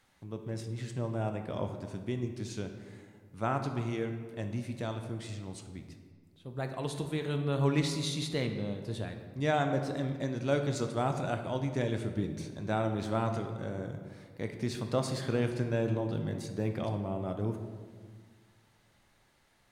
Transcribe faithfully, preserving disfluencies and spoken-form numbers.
Omdat mensen niet zo snel nadenken over de verbinding tussen waterbeheer en die vitale functies in ons gebied. Zo blijkt alles toch weer een uh, holistisch systeem uh, te zijn. Ja, met, en, en het leuke is dat water eigenlijk al die delen verbindt. En daarom is water... Uh, kijk, het is fantastisch geregeld in Nederland en mensen denken allemaal... nou, er hoeft